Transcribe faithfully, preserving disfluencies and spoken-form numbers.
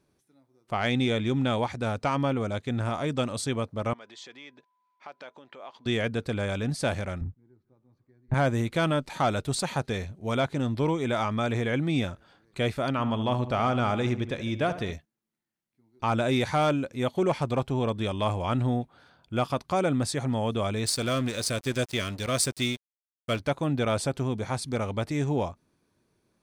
فعيني اليمنى وحدها تعمل، ولكنها أيضا أصيبت بالرمد الشديد حتى كنت أقضي عدة ليال ساهرا. هذه كانت حالة صحته، ولكن انظروا إلى أعماله العلمية، كيف أنعم الله تعالى عليه بتأييداته. على أي حال، يقول حضرته رضي الله عنه: لقد قال المسيح الموعود عليه السلام لأساتذتي عن دراستي: فلتكن دراسته بحسب رغبته هو.